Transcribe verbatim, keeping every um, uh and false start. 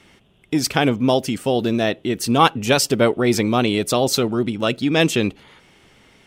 is kind of multifold in that it's not just about raising money. It's also, Ruby, like you mentioned,